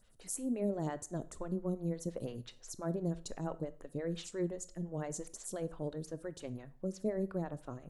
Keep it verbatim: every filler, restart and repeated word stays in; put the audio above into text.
To see mere lads not twenty-one years of age, smart enough to outwit the very shrewdest and wisest slaveholders of Virginia, was very gratifying.